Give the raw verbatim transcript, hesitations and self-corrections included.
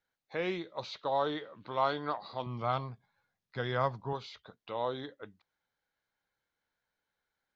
Hei osgoi blaen Honddon gaeafgwsg doi